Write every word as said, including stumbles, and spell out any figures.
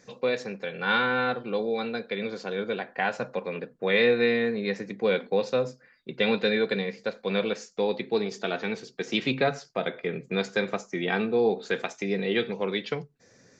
no puedes entrenar, luego andan queriéndose salir de la casa por donde pueden y ese tipo de cosas. Y tengo entendido que necesitas ponerles todo tipo de instalaciones específicas para que no estén fastidiando o se fastidien ellos, mejor dicho.